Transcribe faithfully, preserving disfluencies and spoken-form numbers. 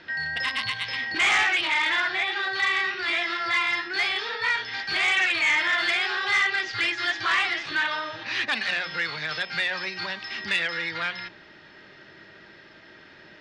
Mary had a little lamb, little lamb, little lamb. Mary had a little lamb, whose fleece was white as snow. And everywhere that Mary went, Mary went.